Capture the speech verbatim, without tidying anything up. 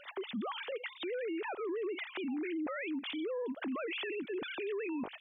Experience emotions and feelings.